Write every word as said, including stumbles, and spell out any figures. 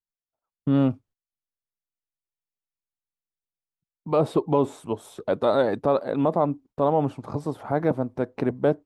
امم بس بص بص ط- ط- المطعم طالما مش متخصص في حاجة، فانت الكريبات